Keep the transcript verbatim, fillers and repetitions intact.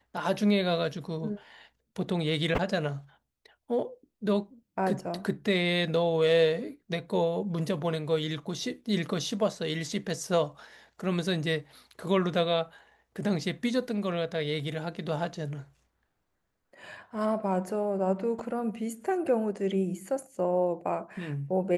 나중에 가가지고 음, 보통 얘기를 하잖아. 어, 너 그, 맞아. 그때 너 왜 내 거 문자 보낸 거 읽고 씹, 읽고 씹었어, 일씹했어. 그러면서 이제 그걸로다가 그 당시에 삐졌던 걸 갖다가 얘기를 하기도 하잖아. 아, 맞아. 나도 그런 비슷한 경우들이 있었어. 막, 음. 뭐,